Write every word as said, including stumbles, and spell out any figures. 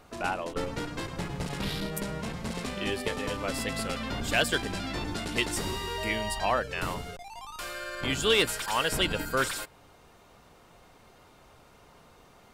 battle, though. You just get damaged by six, so Chester can hit some goons hard now. Usually it's honestly the first